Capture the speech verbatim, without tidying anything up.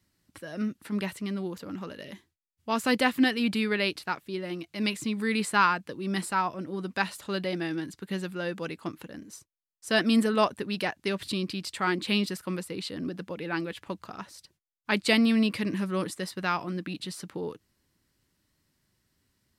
them from getting in the water on holiday. Whilst I definitely do relate to that feeling, it makes me really sad that we miss out on all the best holiday moments because of low body confidence. So it means a lot that we get the opportunity to try and change this conversation with the Body Language podcast. I genuinely couldn't have launched this without On the Beach's support.